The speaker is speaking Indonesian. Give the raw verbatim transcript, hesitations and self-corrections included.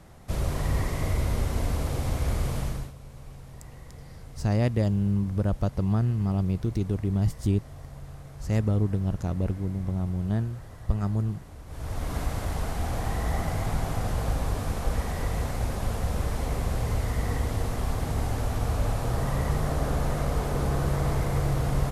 Saya dan beberapa teman malam itu tidur di masjid. Saya baru dengar kabar gunung pengamunan, pengamun